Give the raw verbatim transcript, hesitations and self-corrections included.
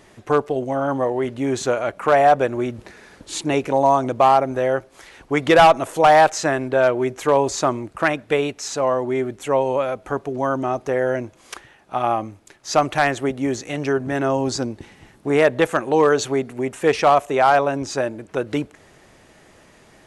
purple worm, or we'd use a, a crab and we'd snake it along the bottom there. We'd get out in the flats and uh, we'd throw some crankbaits, or we would throw a purple worm out there, and um, sometimes we'd use injured minnows, and we had different lures. We'd, we'd fish off the islands and the deep